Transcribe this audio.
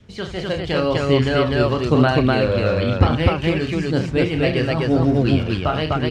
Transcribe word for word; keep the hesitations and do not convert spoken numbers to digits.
Sur cette facteur, c'est l'heure de votre mag. Il paraît que le dix-neuf mai, les magasins vont ouvrir. Il paraît que